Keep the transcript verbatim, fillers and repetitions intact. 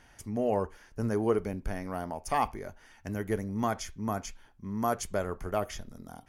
more than they would have been paying Ryan Maltapia, and they're getting much, much, much better production than that.